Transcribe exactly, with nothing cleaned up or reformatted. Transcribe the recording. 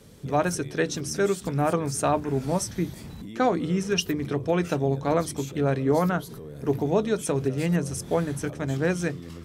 dvadeset trećem Sveruskom narodnom saboru u Moskvi, kao i izveštaj mitropolita Volokolamskog Ilariona, rukovodioca Odeljenja za spoljne crkvene veze